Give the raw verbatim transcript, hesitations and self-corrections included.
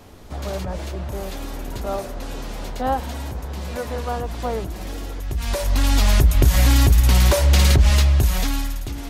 play messages. So, yeah, you're gonna run a play.